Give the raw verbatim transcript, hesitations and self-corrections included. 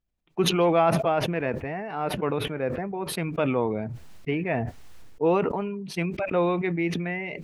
कुछ लोग आस पास में रहते हैं, आस पड़ोस में रहते हैं, बहुत सिंपल लोग हैं। ठीक है। और उन सिंपल लोगों के बीच में